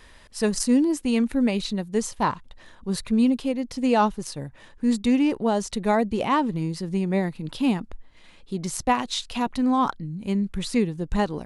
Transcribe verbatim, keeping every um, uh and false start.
So soon as the information of this fact was communicated to the officer whose duty it was to guard the avenues of the American camp, he dispatched Captain Lawton in pursuit of the peddler.